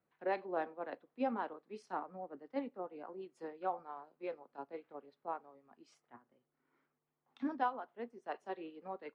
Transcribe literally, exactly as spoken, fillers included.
regulējumu varētu piemērot visā novada teritorijā līdz jaunā vienotā teritorijas plānojuma izstrādei. Un tālāk precizēts arī noteikumi